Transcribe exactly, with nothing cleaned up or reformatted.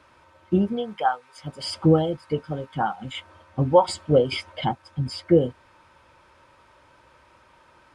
Evening gowns had a squared decolletage, a wasp waist cut and skirt.